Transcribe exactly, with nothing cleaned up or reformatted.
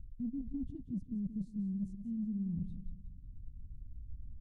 Agriculture is both a science and an art.